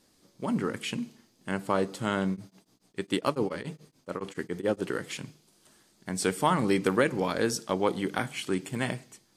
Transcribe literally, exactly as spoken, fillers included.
one direction, and if I turn it the other way, that'll trigger the other direction. And so finally, the red wires are what you actually connect